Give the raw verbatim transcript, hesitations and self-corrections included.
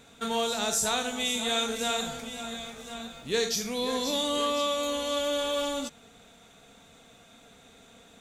مال اثر میگردد یک روز